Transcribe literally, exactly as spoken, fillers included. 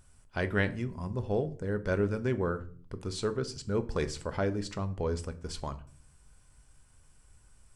I grant you, on the whole, they are better than they were, but the service is no place for highly strung boys like this one.